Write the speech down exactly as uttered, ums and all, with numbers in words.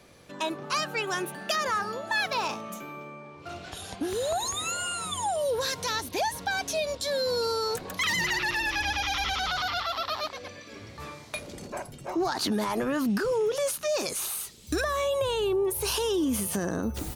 And everyone's gonna love it! Ooh, what does this button do? What manner of ghoul is this? My name's Hazel.